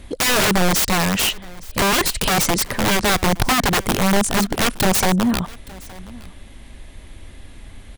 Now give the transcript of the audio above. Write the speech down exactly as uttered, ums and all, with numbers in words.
or even a smash. In most cases, curled up and planted at the ends as we often see now.